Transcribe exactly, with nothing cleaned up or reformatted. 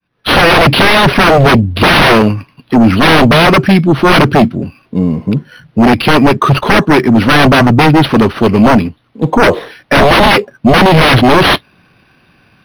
So it came from the ghetto. It was run by the people for the people. Mm-hmm. When it came with corporate, it was ran by the business for the for the money. Of course. And money, money has no